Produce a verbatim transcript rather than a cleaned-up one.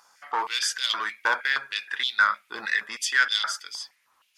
povestea lui Pepe Petrina în ediția de astăzi.